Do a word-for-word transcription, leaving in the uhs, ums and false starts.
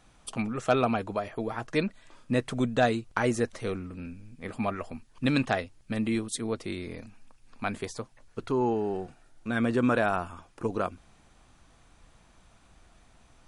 قم فلا ما يقبأ حوحات كن نتقداي عايزة هيلون إلهم اللهم نمنتاي من ديو سوتي مانيفستو بتو نعم جمرة برنامج